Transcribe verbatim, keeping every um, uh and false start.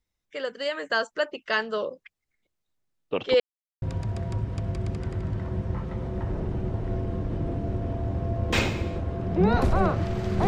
que el otro día me estabas platicando. Tortu- Que